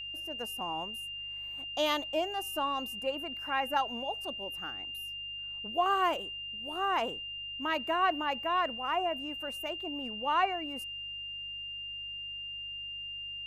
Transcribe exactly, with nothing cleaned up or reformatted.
most of the Psalms. And in the Psalms, David cries out multiple times. Why? Why? My God, my God, why have you forsaken me? Why are you